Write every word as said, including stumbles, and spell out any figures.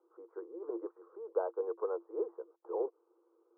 The feature even gives you feedback on your pronunciation. Don't